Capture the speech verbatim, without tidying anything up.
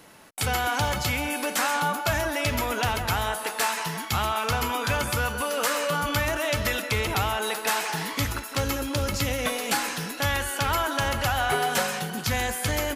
अजीब था पहली मुलाकात का, आलम गज़ब हुआ मेरे दिल के हाल का। एक पल मुझे ऐसा लगा जैसे